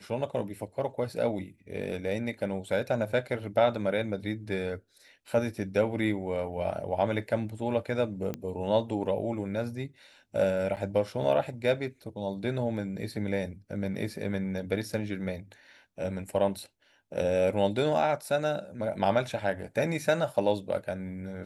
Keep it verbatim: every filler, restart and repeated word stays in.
برشلونة كانوا بيفكروا كويس قوي، آه، لان كانوا ساعتها انا فاكر بعد ما ريال مدريد آه، خدت الدوري و- و- وعملت كام بطولة كده ب- برونالدو وراؤول والناس دي. آه، راحت برشلونة، راحت جابت رونالدينهو من اي سي ميلان، من اي سي من باريس سان جيرمان، آه، من فرنسا. آه، رونالدينهو قعد سنة ما ما عملش حاجة. تاني سنة خلاص بقى كان